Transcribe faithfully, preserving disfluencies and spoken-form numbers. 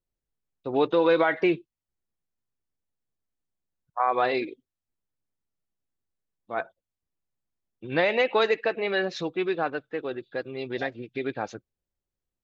तो वो तो हो गई बाटी। हाँ भाई। भा- नहीं नहीं, कोई दिक्कत नहीं, वैसे सूखी भी खा सकते, कोई दिक्कत नहीं, बिना घी के भी खा सकते।